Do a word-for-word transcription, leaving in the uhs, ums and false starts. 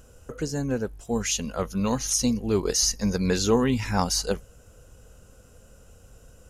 It represented a portion of North Saint Louis in the Missouri House of Representatives.